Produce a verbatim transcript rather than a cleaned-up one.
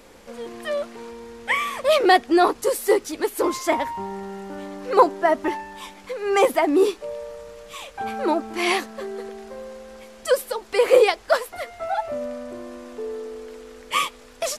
Et maintenant, tous ceux qui me sont chers. Mon peuple, mes amis, mon père, tous ont péri à cause de moi. Je